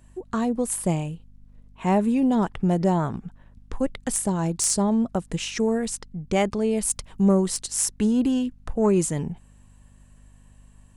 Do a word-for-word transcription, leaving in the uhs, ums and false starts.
I will say, have you not, madame, put aside some of the surest, deadliest, most speedy poison